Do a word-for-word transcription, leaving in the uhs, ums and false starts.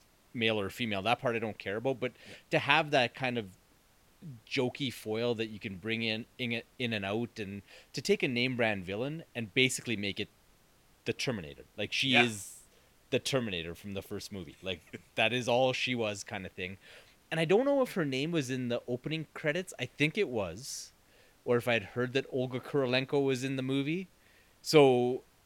male or female. That part I don't care about, but yeah. to have that kind of jokey foil that you can bring in, in in and out, and to take a name brand villain and basically make it the Terminator. Like, she yeah. is the Terminator from the first movie. Like, that is all she was, kind of thing. And I don't know if her name was in the opening credits. I think it was. Or if I'd heard that Olga Kurylenko was in the movie. So